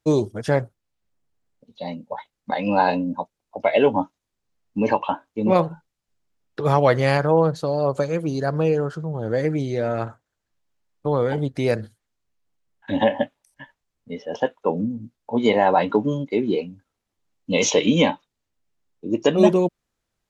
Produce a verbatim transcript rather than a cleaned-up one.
Ừ, vẽ tranh. Vẽ tranh. Uầy, bạn là học học vẽ luôn hả? Mỹ thuật hả? Yêu Đúng mỹ thuật không? hả? Tự học ở nhà thôi, so vẽ vì đam mê thôi chứ không phải vẽ vì ờ, không phải vẽ vì tiền. Thì sở thích cũng, ủa vậy là bạn cũng kiểu dạng nghệ sĩ nha, kiểu cái tính Ừ, á. tôi